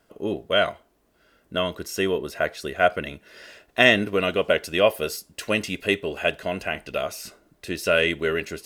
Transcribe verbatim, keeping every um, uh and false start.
oh, wow. No one could see what was actually happening. And when I got back to the office, twenty people had contacted us to say, we're interested